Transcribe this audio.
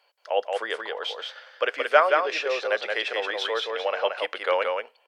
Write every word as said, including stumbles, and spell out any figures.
all, all free, of, free course. of course. But if you, but if value, value the show as an educational, educational resource and you want to help keep it going, going